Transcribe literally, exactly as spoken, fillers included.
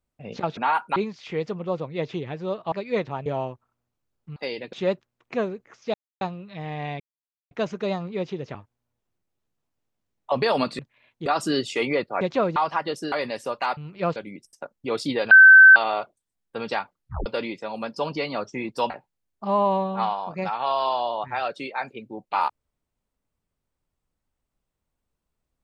小学已经学这么多种乐器，还是说哦个乐团有嗯学各像呃各式各样乐器的小？哦，没有，我们主要是学乐团，然后他就是表演的时候搭有的旅程游戏的那呃怎么讲的旅程，我们中间有去中哦哦， okay. 然后还有去安平古堡。